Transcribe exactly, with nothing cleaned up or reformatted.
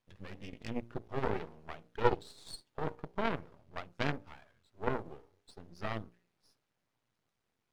It may be incorporeal, like ghosts, or corporeal, like vampires, werewolves, and zombies.